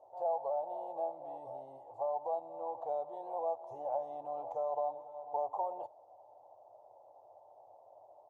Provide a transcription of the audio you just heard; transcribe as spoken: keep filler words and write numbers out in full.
ضنينا به فظنك بالوقت عين الكرم وكن